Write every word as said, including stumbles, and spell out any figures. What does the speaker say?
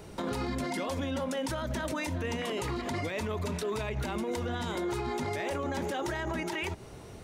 Yo vi los mensos te fuiste, bueno con tu gaita muda, pero una sabré muy triste.